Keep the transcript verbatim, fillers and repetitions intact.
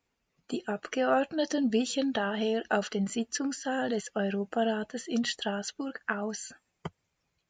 Die Abgeordneten wichen daher auf den Sitzungssaal des Europarates in Straßburg aus.